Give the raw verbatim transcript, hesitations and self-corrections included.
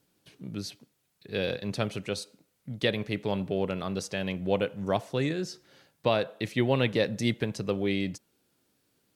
was uh, in terms of just getting people on board and understanding what it roughly is. But if you want to get deep into the weeds,